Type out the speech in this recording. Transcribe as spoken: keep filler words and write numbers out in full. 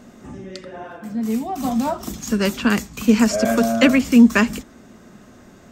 So they try, he has to put everything back